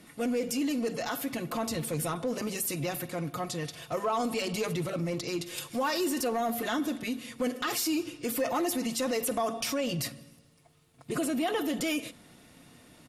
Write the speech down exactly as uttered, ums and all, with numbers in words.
When we're dealing with the African continent, for example, let me just take the African continent around the idea of development aid. Why is it around philanthropy when actually, if we're honest with each other, it's about trade? Because at the end of the day,